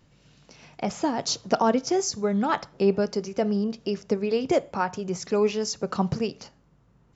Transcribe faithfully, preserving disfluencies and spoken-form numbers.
As such, the auditors were not able to determine if the related party disclosures were complete.